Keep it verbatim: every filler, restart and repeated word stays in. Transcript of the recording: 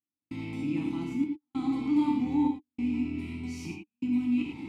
Я познал главой силы мне